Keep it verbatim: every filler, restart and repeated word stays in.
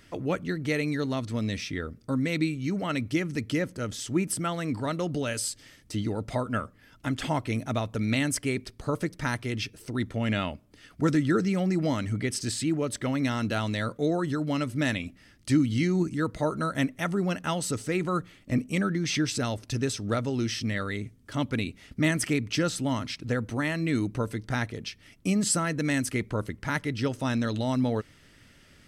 what you're getting your loved one this year. Or maybe you want to give the gift of sweet-smelling Grundle bliss to your partner. I'm talking about the Manscaped Perfect Package three point oh. Whether you're the only one who gets to see what's going on down there or you're one of many, do you, your partner, and everyone else a favor and introduce yourself to this revolutionary company. Manscaped just launched their brand new Perfect Package. Inside the Manscaped Perfect Package, you'll find their lawnmower